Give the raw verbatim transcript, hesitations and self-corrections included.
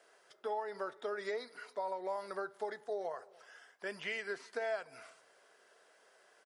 Story in verse thirty-eight. Follow along to verse forty-four. Then Jesus said,